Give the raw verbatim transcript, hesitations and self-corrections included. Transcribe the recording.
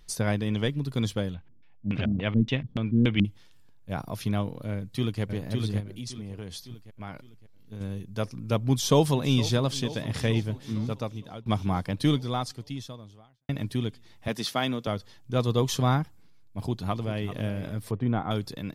wedstrijden in de week moeten kunnen spelen. En, ja, ja, weet je, zo'n derby. Ja, of je nou, uh, tuurlijk heb je, uh, tuurlijk heb je iets meer rust. Maar uh, dat, dat moet zoveel in jezelf zitten en geven mm. dat dat niet uit mag maken. En tuurlijk, de laatste kwartier zal dan zwaar zijn. En tuurlijk, het is Feyenoord uit. Dat wordt ook zwaar. Maar goed, hadden wij uh, Fortuna uit en,